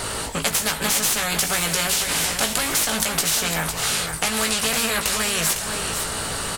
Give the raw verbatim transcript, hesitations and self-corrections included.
It's not necessary to bring a dish, but bring something to share. And when you get here, please